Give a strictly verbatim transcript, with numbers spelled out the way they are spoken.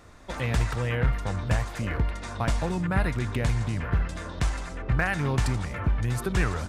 Anti-glare from backfield by automatically getting dimmer. Manual dimming means the mirror